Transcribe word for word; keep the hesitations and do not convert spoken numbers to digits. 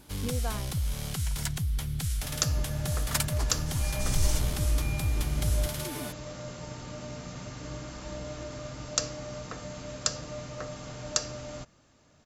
New vibe.